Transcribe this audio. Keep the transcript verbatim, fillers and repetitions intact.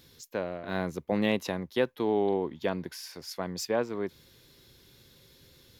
Ста э, заполняете анкету, "Яндекс" с вами связывает